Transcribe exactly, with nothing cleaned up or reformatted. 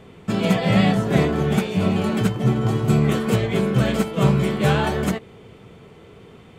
¿Quieres de mí? Estoy dispuesto a humillarme.